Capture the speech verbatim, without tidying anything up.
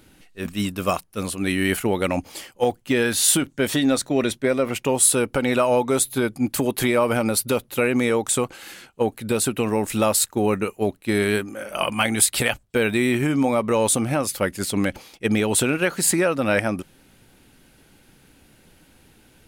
vid vatten som det ju är frågan om. Och eh, superfina skådespelare förstås. Pernilla August, två, tre av hennes döttrar är med också. Och dessutom Rolf Lassgård och eh, Magnus Krepper. Det är hur många bra som helst faktiskt som är, är med. Och så är den regisserad den här händelsen.